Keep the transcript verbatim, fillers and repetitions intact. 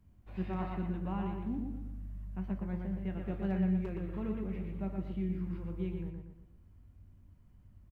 préparation de balles et tout. Là, ça commence à se faire. Et puis après, dans le milieu agricole, tu vois, je dis pas que si un jour je reviens